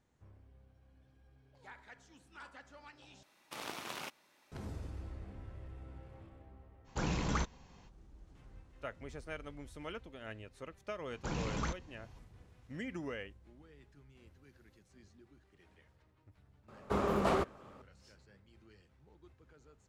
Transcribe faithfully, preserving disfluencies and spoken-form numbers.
Я хочу знать, о чем они ищут. Так, мы сейчас, наверное, будем самолет... А, нет, сорок второй это было, этого дня. Мидуэй. Уэйт умеет выкрутиться из любых передряг. Рассказы о Мидуэе могут показаться